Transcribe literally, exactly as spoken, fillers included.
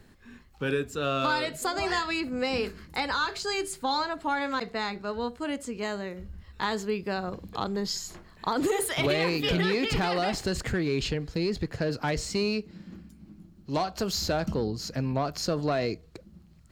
But it's uh. But it's something what? that we've made, and actually, it's fallen apart in my bag. But we'll put it together as we go on this on this. Wait, can you tell us this creation, please? Because I see lots of circles and lots of like